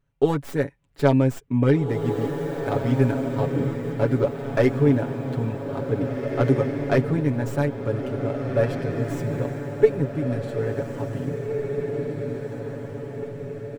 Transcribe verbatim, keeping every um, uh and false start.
ꯑꯣꯠꯁꯦ ꯆꯥꯃꯁ ꯃꯔꯤꯗꯒꯤꯗꯤ ꯇꯥꯕꯤꯗꯅ ꯍꯥꯞꯄꯅꯤ ꯑꯗꯨꯒ ꯑꯩꯈꯣꯏꯅ ꯊꯨꯝ ꯍꯥꯞꯄꯅꯤ ꯑꯗꯨꯒ ꯑꯩꯈꯣꯏꯅ ꯉꯁꯥꯏ ꯄꯟꯈꯤꯕ ꯚꯦꯖꯤꯇꯦꯕꯜꯁꯤꯡꯗꯣ ꯄꯤꯛꯅ ꯄꯤꯛꯅ ꯁꯣꯏꯔꯒ ꯍꯥꯞꯄꯤꯌꯨ꯫